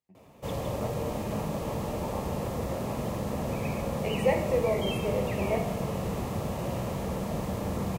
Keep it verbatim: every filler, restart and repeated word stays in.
Exactement, monsieur le